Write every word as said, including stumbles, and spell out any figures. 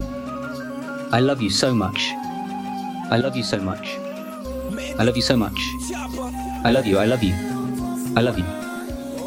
I love you so much. I love you so much. I love you so much. I love you, I love you. I love you.